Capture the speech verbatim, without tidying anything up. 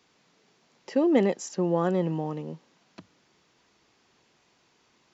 two minutes to one in the morning